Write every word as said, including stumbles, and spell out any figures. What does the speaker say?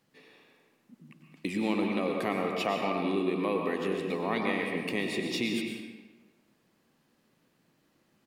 if you want to, you know, kind of chop on it a little bit more, bro, just the run game from Kansas City Chiefs.